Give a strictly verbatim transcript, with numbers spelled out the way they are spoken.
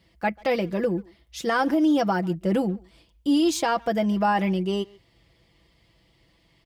ಕಟ್ಟಳೆಗಳು ಶ್ಲಾಘನೀಯವಾಗಿದ್ದರೂ ಈ ಶಾಪದ ನಿವಾರಣೆಗೆ